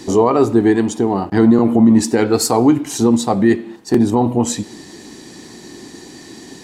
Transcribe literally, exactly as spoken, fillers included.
horas deveremos ter uma reunião com o Ministério da Saúde, precisamos saber se eles vão conseguir